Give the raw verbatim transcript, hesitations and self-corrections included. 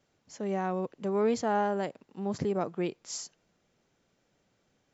so ya the worries are like mostly about grades